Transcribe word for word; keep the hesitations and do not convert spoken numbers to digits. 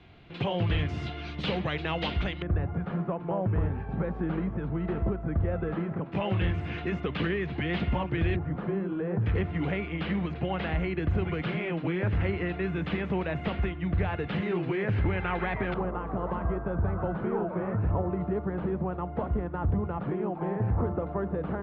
opponents. So right now I'm claiming that this is our moment, especially since we didn't put together these components. It's the bridge, bitch, bump it if you feel it. If you hating, you was born a hater to begin with. Hating is a sin, so that's something you gotta deal with. When I rap and when I come, I get the same fulfillment. Only difference is when I'm fucking, I do not film it. Christopher said turn